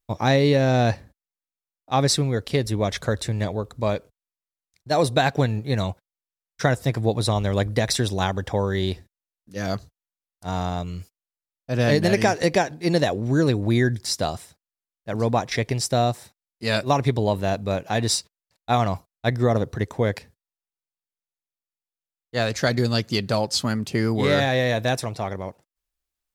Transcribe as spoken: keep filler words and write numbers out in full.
I, uh, obviously when we were kids, we watched Cartoon Network, but that was back when, you know, trying to think of what was on there, like Dexter's Laboratory. Yeah. Um, and then Nettie. it got, it got into that really weird stuff, that Robot Chicken stuff. Yeah. A lot of people love that, but I just, I don't know. I grew out of it pretty quick. Yeah. They tried doing like the Adult Swim too. Where, yeah. Yeah. Yeah. That's what I'm talking about.